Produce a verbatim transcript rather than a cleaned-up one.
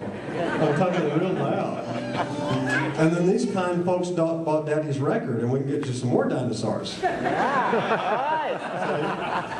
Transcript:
I'm talking real loud. And then these kind folks bought Daddy's record, and we can get you some more dinosaurs. Yeah, all right.